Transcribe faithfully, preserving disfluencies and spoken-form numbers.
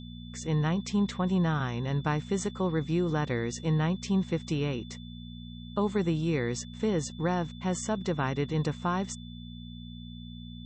in nineteen twenty-nine and by Physical Review Letters in nineteen fifty-eight. Over the years, Phys. Rev. has subdivided into five